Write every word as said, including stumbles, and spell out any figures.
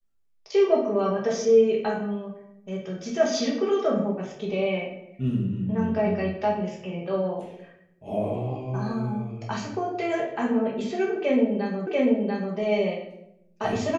中国は私、あの、えっと、実はシルクロードの方が好きで、うんうん何回か行ったんですけれど、うん。ああ、あそこって、あの、イスラム圏なの、圏なので、あ、イスラ